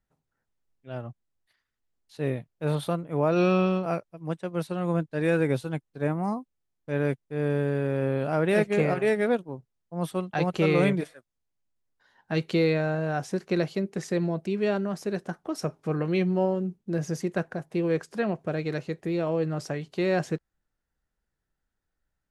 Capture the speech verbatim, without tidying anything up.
claro. Sí, esos son, igual a- a muchas personas comentarían de que son extremos, pero es que habría Es que, que habría que ver, po, cómo son, hay cómo están los que, índices. hay que ah, hacer que la gente se motive a no hacer estas cosas. Por lo mismo necesitas castigos extremos para que la gente diga, hoy no sabéis qué hacer.